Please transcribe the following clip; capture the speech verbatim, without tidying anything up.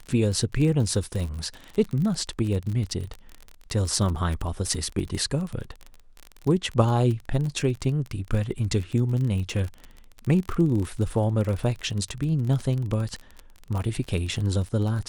fierce appearance of things, it must be admitted, till some hypothesis be discovered, which by penetrating deeper into human nature may prove the former affections to be nothing but modifications of the latter.